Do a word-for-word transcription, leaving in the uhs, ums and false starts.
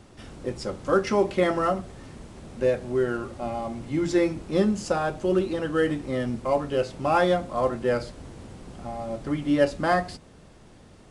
It's a virtual camera that we're um, using inside, fully integrated in Autodesk Maya, Autodesk uh, three D S Max.